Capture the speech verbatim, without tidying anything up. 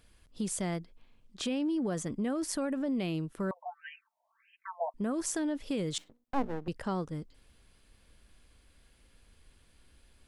He said, Jamie wasn't no sort of a name for a boy. No son of his should ever be called it.